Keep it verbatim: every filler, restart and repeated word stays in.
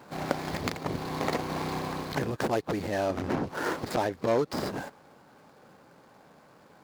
It looks like we have five boats.